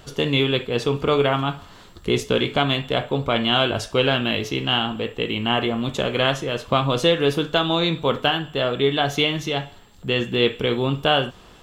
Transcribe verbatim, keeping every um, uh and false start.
Sostenible, que es un programa que históricamente ha acompañado a la Escuela de Medicina Veterinaria. Muchas gracias, Juan José. Resulta muy importante abrir la ciencia desde preguntas